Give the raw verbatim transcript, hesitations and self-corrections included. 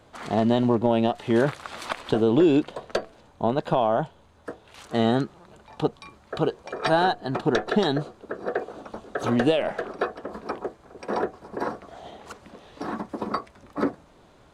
And then we're going up here to the loop on the car and put put it like that and put a pin through there.